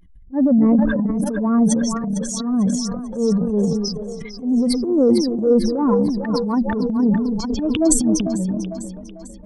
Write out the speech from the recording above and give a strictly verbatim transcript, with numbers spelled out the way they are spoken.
Other magpies are wisest and the slyest of all the birds, and it was always worthwhile as Whitebill knew to take lessons of them.